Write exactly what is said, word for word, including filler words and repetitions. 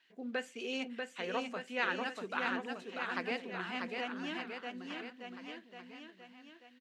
يكون بس ايه بس هيرفه فيها عن نفسه، يبقى عنده حاجات ومهام تانية.